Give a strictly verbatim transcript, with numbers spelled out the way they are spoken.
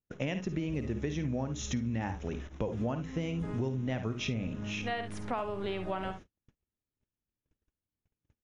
and to being a Division One student athlete. But one thing will never change. That's probably one of